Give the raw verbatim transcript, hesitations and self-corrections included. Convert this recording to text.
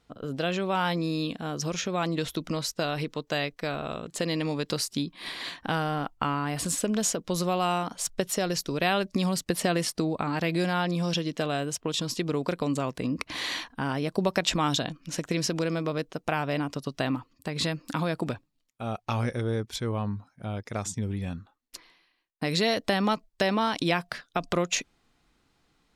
zdražování, zhoršování dostupnost hypoték, ceny nemovitostí. A já jsem sem dnes pozvala specialistů, realitního specialistu a regionálního ředitele ze společnosti Broker Consulting, Jakuba Krčmáře, se kterým se budeme bavit právě na toto téma. Takže ahoj Jakube. Ahoj Evi, přeju vám krásný dobrý den. Takže téma, téma jak a proč